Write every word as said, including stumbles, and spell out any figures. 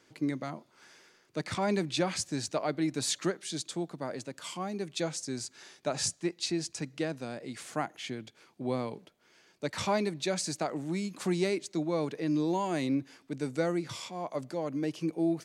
talking about. The kind of justice that I believe the scriptures talk about is the kind of justice that stitches together a fractured world. The kind of justice that recreates the world in line with the very heart of God, making all